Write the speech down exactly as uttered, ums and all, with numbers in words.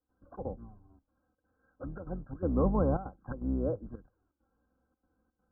언덕 한 두 개 넘어야 자기의 이제